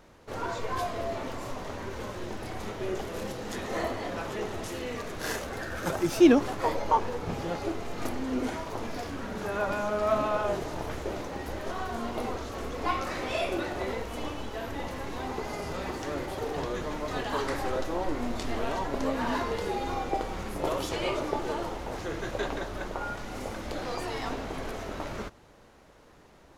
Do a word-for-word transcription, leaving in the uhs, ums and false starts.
Ici, non?